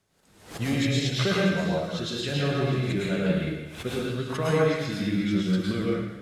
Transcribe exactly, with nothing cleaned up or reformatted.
Using script blocks is generally a good idea, but it requires the user to learn